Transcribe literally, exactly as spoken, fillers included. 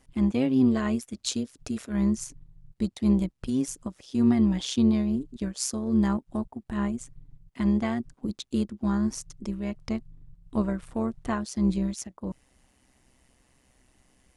and therein lies the chief difference between the piece of human machinery your soul now occupies and that which it once directed over four thousand years ago.